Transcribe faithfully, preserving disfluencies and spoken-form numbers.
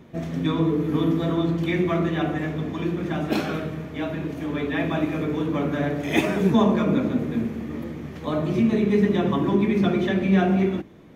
जो रोज ब रोज केस बढ़ते जाते हैं तो पुलिस प्रशासन पर या फिर जो न्यायपालिका पे बोझ पड़ता है उसको हम कम कर सकते हैं। और इसी तरीके से जब हम लोग की भी समीक्षा की जाती है तो